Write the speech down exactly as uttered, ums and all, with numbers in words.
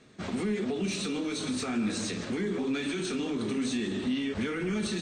Вы получите новые специальности, вы найдете новых друзей и вернетесь